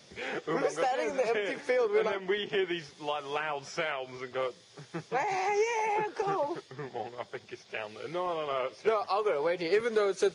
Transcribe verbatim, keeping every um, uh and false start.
We're standing in the empty field. We're and like, then we hear these like loud sounds and go, yeah, yeah, go. I think it's down there. No, no, no. No, I'll go. Wait here. Even though it said